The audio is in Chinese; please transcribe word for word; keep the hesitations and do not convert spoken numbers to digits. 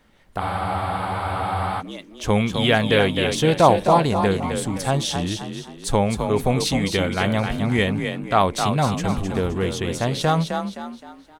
从宜兰的野奢到花莲的旅宿餐食，从和风细雨的南洋平原到晴朗淳朴的瑞穗山乡，